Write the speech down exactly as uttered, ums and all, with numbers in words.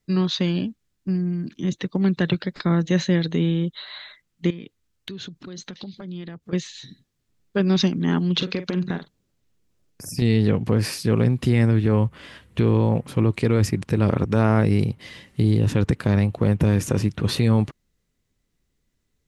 No sé, mm, este comentario que acabas de hacer de, de tu supuesta compañera, pues, pues no sé, me da mucho que pensar. Sí, yo pues yo lo entiendo, yo, yo solo quiero decirte la verdad y, y hacerte caer en cuenta de esta situación.